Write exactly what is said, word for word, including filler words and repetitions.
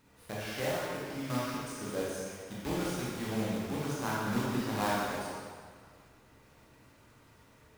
verschärfte Klimaschutzgesetz die Bundesregierung im Bundestag möglicherweise aus